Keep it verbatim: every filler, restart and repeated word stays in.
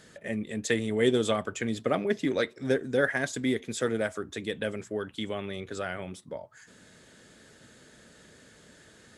and, and taking away those opportunities. But I'm with you. Like there, there has to be a concerted effort to get Devin Ford, Keyvon Lee, and Keziah Holmes the ball.